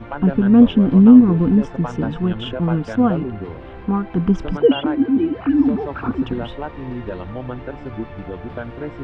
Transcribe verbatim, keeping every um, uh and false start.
I could mention innumerable instances which, although slight, mark the disposition of the animal characters.